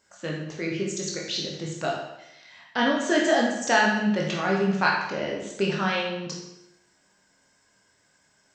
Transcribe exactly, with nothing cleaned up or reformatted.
through his description of this book, and also to understand the driving factors behind